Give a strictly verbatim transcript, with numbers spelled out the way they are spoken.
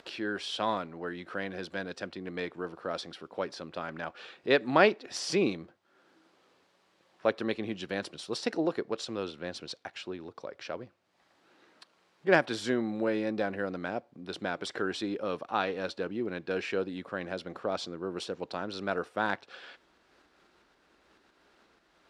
Kherson, where Ukraine has been attempting to make river crossings for quite some time now. It might seem like they're making huge advancements. Let's take a look at what some of those advancements actually look like, shall we? I'm going to have to zoom way in down here on the map. This map is courtesy of I S W, and it does show that Ukraine has been crossing the river several times. As a matter of fact,